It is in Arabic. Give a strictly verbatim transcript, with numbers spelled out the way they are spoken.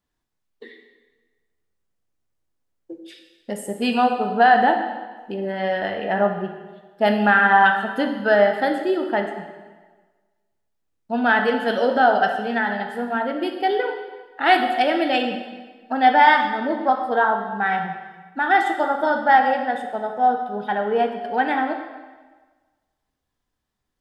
بس في موقف بقى ده، يا يا ربي، كان مع خطيب خالتي وخالتي. هم قاعدين في الأوضة وقافلين على نفسهم وقاعدين بيتكلموا عادي في أيام العيد. وأنا بقى هموت وأدخل أقعد معاهم، معاها شوكولاتات بقى، جايب لها شوكولاتات وحلويات، وأنا هموت.